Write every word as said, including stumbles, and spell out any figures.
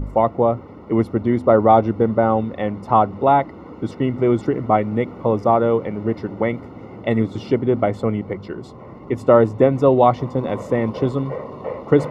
Farquhar. It was produced by Roger Birnbaum and Todd Black. The screenplay was written by Nick Pelizzotto and Richard Wenk, and it was distributed by Sony Pictures. It stars Denzel Washington as Sam Chisholm,